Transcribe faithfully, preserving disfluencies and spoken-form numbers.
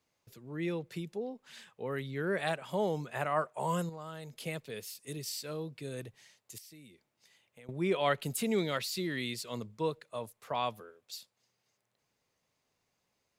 with real people, or you're at home at our online campus. It is so good to see you. And we are continuing our series on the book of Proverbs.